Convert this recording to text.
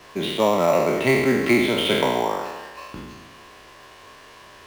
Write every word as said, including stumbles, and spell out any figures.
is thought of a tapered piece of sycamore.